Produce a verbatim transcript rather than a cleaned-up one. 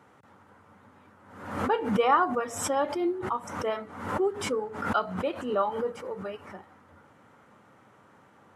But there were certain of them who took a bit longer to awaken.